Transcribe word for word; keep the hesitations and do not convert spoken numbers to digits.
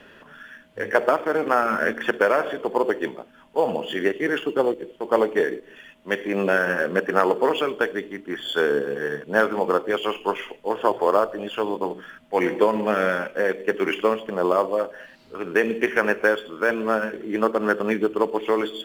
ε, κατάφερε να ε, ξεπεράσει το πρώτο κύμα. Όμως η διαχείριση του καλοκαίρι, το καλοκαίρι με την, ε, με την αλλοπρόσαλη τακτική της ε, Νέας Δημοκρατίας ως προς, όσο αφορά την είσοδο των πολιτών ε, ε, και τουριστών στην Ελλάδα, δεν υπήρχαν τεστ, δεν γινόταν με τον ίδιο τρόπο σε όλες τις